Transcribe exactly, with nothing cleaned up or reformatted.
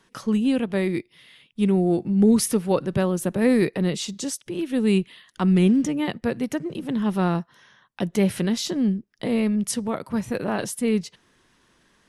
clear about, you know, most of what the bill is about, and it should just be really amending it. But they didn't even have a a definition um, to work with at that stage.